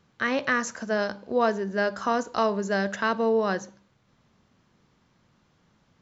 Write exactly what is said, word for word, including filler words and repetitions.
I asked what the cause of the trouble was.